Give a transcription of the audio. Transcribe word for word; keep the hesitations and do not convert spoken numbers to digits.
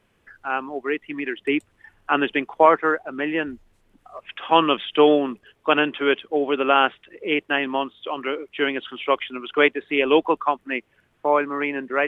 um, over eighteen metres deep, and there's been quarter a million of ton of stone gone into it over the last eight, nine months under during its construction. It was great to see a local company, Foyle Marine and Dredge,